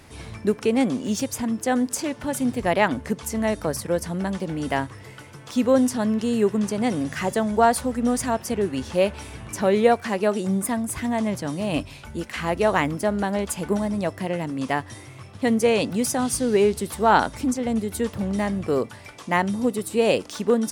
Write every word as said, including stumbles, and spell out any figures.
높게는 이십삼 점 칠 퍼센트가량 급증할 것으로 전망됩니다. 기본 전기요금제는 가정과 소규모 사업체를 위해 전력 가격 인상 상한을 정해 이 가격 안전망을 제공하는 역할을 합니다. 현재 뉴사우스웨일즈주와 퀸즐랜드주 동남부, 남호주주의 기본